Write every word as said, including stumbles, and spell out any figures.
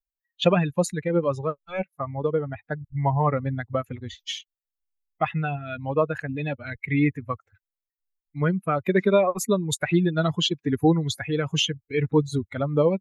شبه الفصل كده بيبقى صغير، فالموضوع بيبقى محتاج مهاره منك بقى في الغش. فاحنا الموضوع ده خلاني ابقى كرييتيف اكتر. المهم فكده كده اصلا مستحيل ان انا اخش بتليفون، ومستحيل اخش بايربودز والكلام دوت.